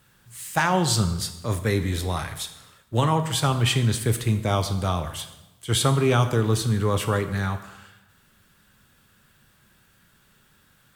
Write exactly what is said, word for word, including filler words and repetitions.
thousands of babies' lives. One ultrasound machine is fifteen thousand dollars. Is there somebody out there listening to us right now